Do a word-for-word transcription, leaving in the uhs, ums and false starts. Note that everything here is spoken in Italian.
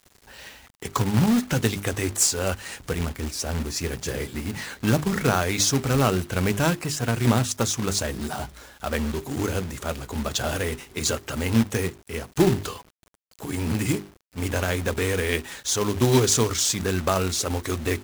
E con molta delicatezza, prima che il sangue si raggeli, la porrai sopra l'altra metà che sarà rimasta sulla sella, avendo cura di farla combaciare esattamente e appunto. Quindi mi darai da bere solo due sorsi del balsamo che ho detto